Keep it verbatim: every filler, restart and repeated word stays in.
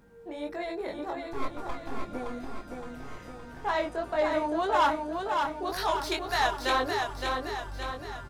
นี้ก็ยังเห็นทำใครจะไปรู้ล่ะว่าเขาคิดแบบนั้น